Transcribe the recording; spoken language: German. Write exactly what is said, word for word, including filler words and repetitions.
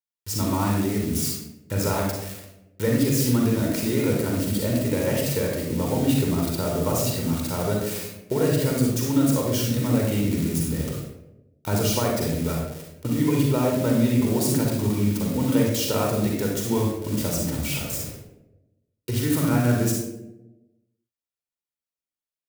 des normalen Lebens. Er sagt, wenn ich es jemandem erkläre, kann ich mich entweder rechtfertigen, warum ich gemacht habe, was ich gemacht habe, oder ich kann so tun, als ob ich schon immer dagegen gewesen wäre. Also schweigt er lieber. Und übrig bleiben bei mir die großen Kategorien von Unrecht, Staat und Diktatur und Klassenkampfscheiße. Ich will von Rainer wissen,